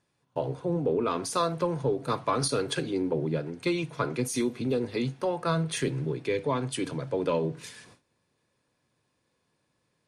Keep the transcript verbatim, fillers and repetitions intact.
航空母艦山東號甲板上出現無人機群嘅照片引起多間傳媒嘅關注同埋報導。